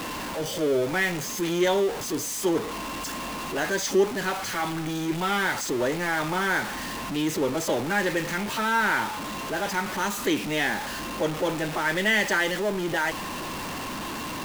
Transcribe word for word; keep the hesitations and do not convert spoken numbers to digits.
โอ้โหแม่งเฟี้ยวสุดๆแล้วก็ชุดนะครับทำดีมากสวยงามมากมีส่วนผสมน่าจะเป็นทั้งผ้าแล้วก็ทั้งพลาสติกเนี่ยปนๆกันไปไม่แน่ใจนะครับว่ามีได